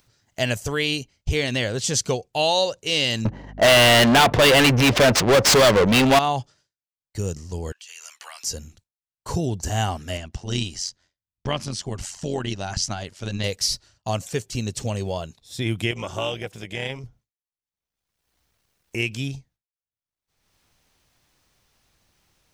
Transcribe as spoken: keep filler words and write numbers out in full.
and a three here and there. Let's just go all in and not play any defense whatsoever. Meanwhile, good Lord, Jalen Brunson, cool down, man, please. Brunson scored forty last night for the Knicks on fifteen to twenty-one. See who gave him a hug after the game? Iggy.